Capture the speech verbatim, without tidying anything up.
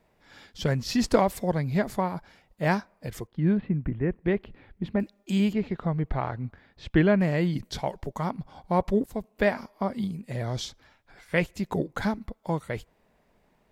Så en sidste opfordring herfra er at få givet sin billet væk, hvis man ikke kan komme i parken. Spillerne er i et travlt program og har brug for hver og en af os. Rigtig god kamp og rigtig